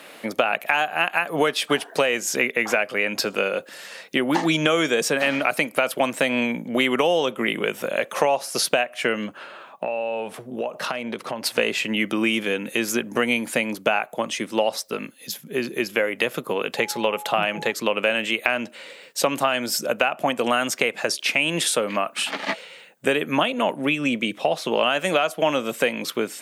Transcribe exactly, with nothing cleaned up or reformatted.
things back, uh, uh, which which plays exactly into the, you know, we, we know this, and, and I think that's one thing we would all agree with across the spectrum of what kind of conservation you believe in, is that bringing things back once you've lost them is, is is very difficult. It takes a lot of time, it takes a lot of energy, and sometimes at that point the landscape has changed so much that it might not really be possible. And I think that's one of the things with